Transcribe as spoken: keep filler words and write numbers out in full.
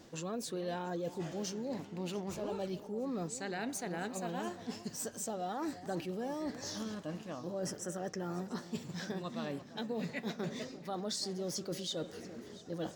Joanne, Souela Yacoub, bonjour. Bonjour, bonjour. Salam alaikum. Salam, salam, ça va ça, ça va, dankjewel. Ah, dankjewel. Bon, ça, ça s'arrête là. Hein. Moi pareil. Ah bon. Enfin, moi je suis aussi coffee shop. Mais voilà.